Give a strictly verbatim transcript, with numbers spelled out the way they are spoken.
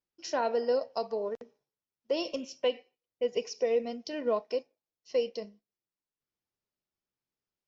traveler aboard, they inspect his experimental rocket, Phaeton.